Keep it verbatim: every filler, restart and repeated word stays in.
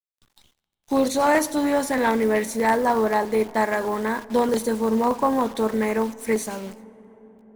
Cursó estudios en la Universidad Laboral de Tarragona, donde se formó como tornero fresador.